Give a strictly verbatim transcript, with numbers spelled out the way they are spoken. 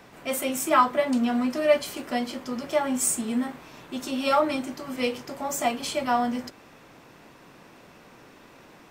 essencial pra mim, é muito gratificante tudo que ela ensina e que realmente tu vê que tu consegue chegar onde tu